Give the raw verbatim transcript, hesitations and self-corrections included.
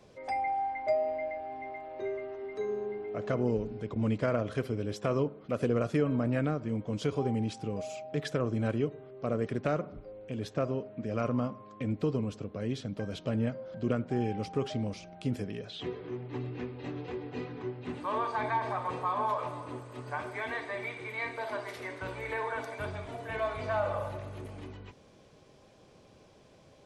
Acabo de comunicar al jefe del Estado la celebración mañana de un Consejo de Ministros extraordinario para decretar el estado de alarma en todo nuestro país, en toda España, durante los próximos quince días. Todos a casa, por favor. Sanciones de mil quinientos a seiscientos mil euros si no se cumple lo avisado.